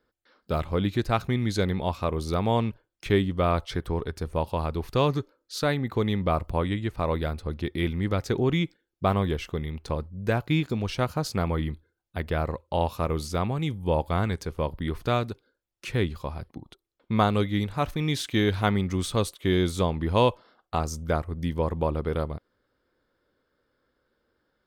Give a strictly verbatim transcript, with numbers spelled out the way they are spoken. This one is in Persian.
در حالی که تخمین میزنیم آخرالزمان کی و چطور اتفاق خواهد افتاد، سعی میکنیم بر پایه فرآیندهای علمی و تئوری بنایش کنیم تا دقیق مشخص نماییم اگر آخرالزمانی واقعا اتفاق بیفتد کی خواهد بود. معنای این حرف این نیست که همین روز هاست که زامبی ها از در و دیوار بالا بروند.